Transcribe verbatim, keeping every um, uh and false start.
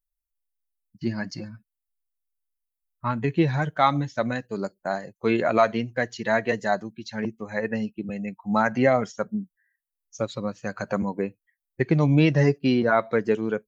जी हाँ, जी हाँ। हाँ देखिए, हर काम में समय तो लगता है। कोई अलादीन का चिराग या जादू की छड़ी तो है नहीं कि मैंने घुमा दिया और सब सब समस्या खत्म हो गई। लेकिन उम्मीद है कि आप जरूर